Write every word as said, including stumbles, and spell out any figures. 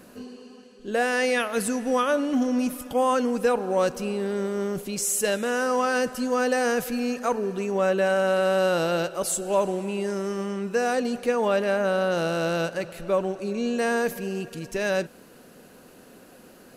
لا يعزب عنه مثقال ذرة في السماوات ولا في الأرض ولا أصغر من ذلك ولا أكبر إلا في كتاب